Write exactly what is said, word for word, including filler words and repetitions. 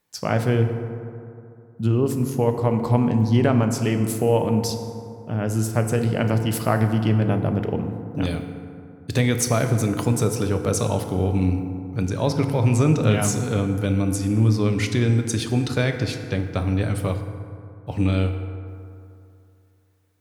Zweifel dürfen vorkommen, kommen in jedermanns Leben vor und äh, es ist tatsächlich einfach die Frage, wie gehen wir dann damit um. Ja. Ja. Ich denke, Zweifel sind grundsätzlich auch besser aufgehoben, wenn sie ausgesprochen sind, als ja. ähm, wenn man sie nur so im Stillen mit sich rumträgt. Ich denke, da haben die einfach auch eine